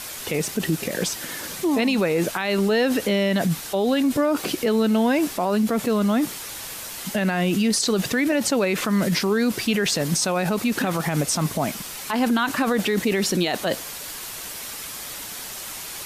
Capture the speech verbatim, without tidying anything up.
case, but who cares? Oh. Anyways, I live in Bolingbrook, Illinois, Bolingbrook, Illinois. And I used to live three minutes away from Drew Peterson. So I hope you cover him at some point. I have not covered Drew Peterson yet, but